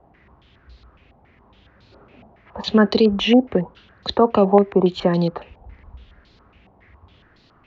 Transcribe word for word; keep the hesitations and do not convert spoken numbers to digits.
Посмотреть джипы, кто кого перетянет.